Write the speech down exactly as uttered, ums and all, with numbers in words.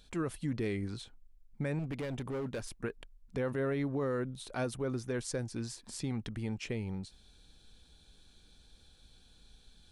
After a few days, men began to grow desperate. Their very words, as well as their senses, seemed to be in chains.